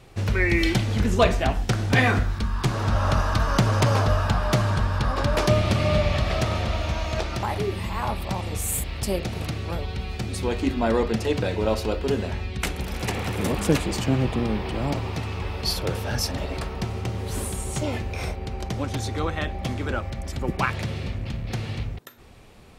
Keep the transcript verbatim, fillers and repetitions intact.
Me. Keep his legs down. Bam! Why do you have all this tape and rope? That's why I keep in my rope and tape bag. What else would I put in there? It looks like she's trying to do her job. It's sort of fascinating. Sick. I want you to go ahead and give it up. Let's give it a whack.